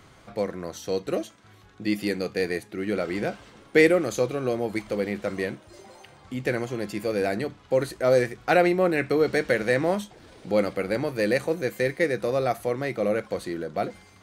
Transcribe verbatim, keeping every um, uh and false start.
por nosotros, diciendo te destruyo la vida, pero nosotros lo hemos visto venir también y tenemos un hechizo de daño. Por, a ver, ahora mismo en el PvP perdemos, bueno, perdemos de lejos, de cerca y de todas las formas y colores posibles, ¿vale?